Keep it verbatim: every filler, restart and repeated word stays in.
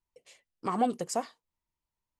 مع مامتك صح؟